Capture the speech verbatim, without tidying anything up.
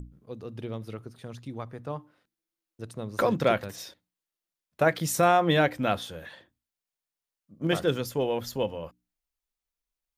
od, odrywam wzrok od książki, łapię to, zaczynam kontrakt. Czytać. Taki sam jak nasze. Myślę, tak. że słowo w słowo.